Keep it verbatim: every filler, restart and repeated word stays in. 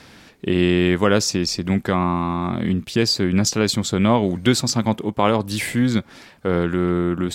Et voilà, c'est, c'est donc un, une pièce, une installation sonore où deux cent cinquante haut-parleurs diffusent euh, le, le